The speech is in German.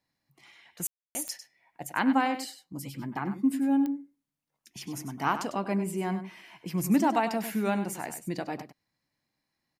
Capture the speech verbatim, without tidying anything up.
Das heißt, als Anwalt muss ich Mandanten führen, ich muss Mandate organisieren, ich muss Mitarbeiter führen, das heißt Mitarbeiter